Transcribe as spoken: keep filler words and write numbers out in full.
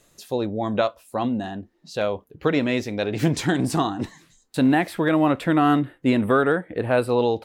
It's fully warmed up from then, so pretty amazing that it even turns on. So next we're going to want to turn on the inverter. It has a little